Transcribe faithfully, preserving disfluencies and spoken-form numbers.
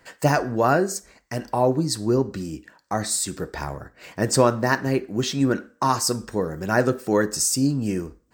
That was and always will be our superpower. And so on that night, wishing you an awesome Purim, and I look forward to seeing you